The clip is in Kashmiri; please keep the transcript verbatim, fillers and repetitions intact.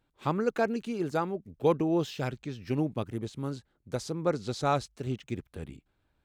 حملہٕ کرنٕکہِ الزامُک گۄڈ اوس شہرٕ کِس جنوب مغربس منٛز دسمبر زٕساس ترٛےٚ ہٕچ گِرِفتٲری۔